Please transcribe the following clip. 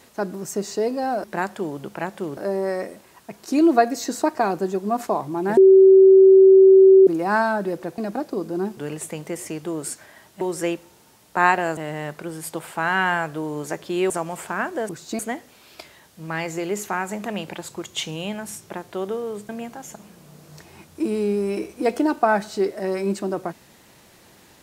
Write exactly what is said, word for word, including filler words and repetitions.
Sabe, você chega... Pra tudo, pra tudo. É, aquilo vai vestir sua casa de alguma forma, né? Mobiliário, é pra, é pra tudo, né? Eles têm tecidos, eu usei para é, os estofados, aqui as almofadas, cortinas, né? Mas eles fazem também para as cortinas, para toda a ambientação. E, e aqui na parte é, íntima da parte...